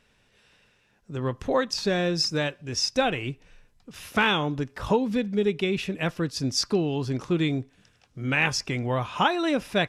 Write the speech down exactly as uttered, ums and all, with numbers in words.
The report says that the study found that COVID mitigation efforts in schools, including masking, were highly effective